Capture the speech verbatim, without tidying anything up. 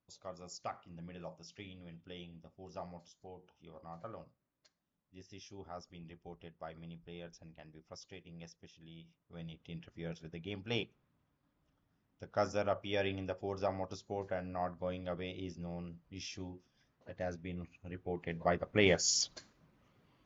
cursor stuck in the middle of the screen when playing the Forza Motorsport, you are not alone. This issue has been reported by many players and can be frustrating, especially when it interferes with the gameplay. The cursor appearing in the Forza Motorsport and not going away is known issue that has been reported by the players.